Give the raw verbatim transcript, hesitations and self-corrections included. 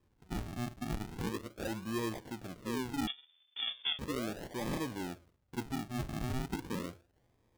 ideas to confuse.